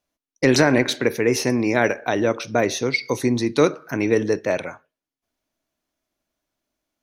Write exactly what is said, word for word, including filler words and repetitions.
Els ànecs prefereixen niar a llocs baixos o fins i tot a nivell de terra.